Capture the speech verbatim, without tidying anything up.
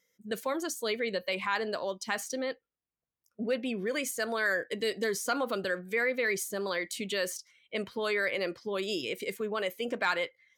the forms of slavery that they had in the Old Testament would be really similar. There's some of them that are very, very similar to just employer and employee. If if we want to think about it,